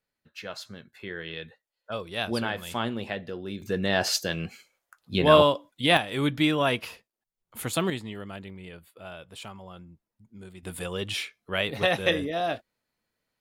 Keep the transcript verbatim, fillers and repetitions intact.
adjustment period. Oh yeah. When certainly. I finally had to leave the nest and, you well, know. Well, yeah, it would be like, for some reason you're reminding me of uh, the Shyamalan movie, The Village, right? With the, yeah.